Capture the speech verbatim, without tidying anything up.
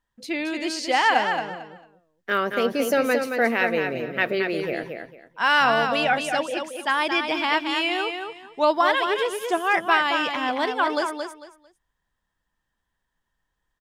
to, to the, the show. show. Oh, thank, oh, you, thank so you so much, much for having, having me. me. Happy to be here. here. Oh, oh we, are, we so are so excited, excited to have, have you. you. Well, why well, don't why you just start, start by uh, letting our listeners